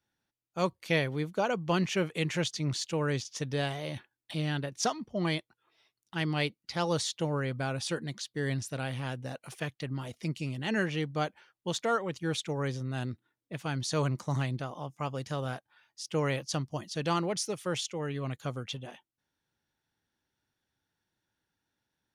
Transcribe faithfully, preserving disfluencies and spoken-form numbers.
Okay, we've got a bunch of interesting stories today. And at some point, I might tell a story about a certain experience that I had that affected my thinking and energy. But we'll start with your stories. And then, if I'm so inclined, I'll, I'll probably tell that story at some point. So, Don, what's the first story you want to cover today?